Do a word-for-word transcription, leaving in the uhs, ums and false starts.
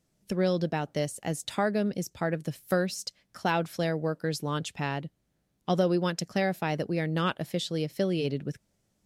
thrilled about this, as Targum is part of the first Cloudflare Workers Launchpad, although we want to clarify that we are not officially affiliated with